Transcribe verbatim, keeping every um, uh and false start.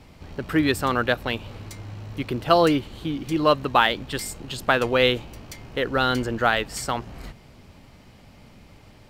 the previous owner definitely, you can tell he, he, he loved the bike just, just by the way it runs and drives. So